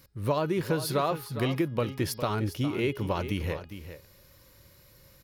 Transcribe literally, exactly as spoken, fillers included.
وادی خنژراف گلگت بلتستان کی ایک وادی ہے۔